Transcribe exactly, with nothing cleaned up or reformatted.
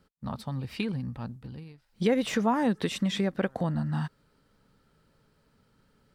not only feeling, but believe. Я відчуваю, точніше, я переконана,